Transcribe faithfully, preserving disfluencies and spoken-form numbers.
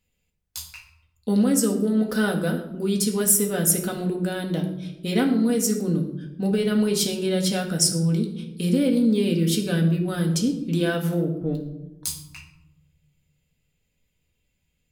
Omwezi ogw'omukaaga guyitibwa Ssebaaseka mu Luganda era mu mwezi guno mubeeramu ekyengera kya kasooli era erinnya eryo kigambibwa nti lyava okwo.